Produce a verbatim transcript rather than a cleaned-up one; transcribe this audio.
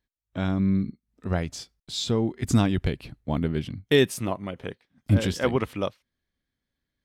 Um, right. So it's not your pick, WandaVision. It's not my pick. Interesting. I, I would have loved.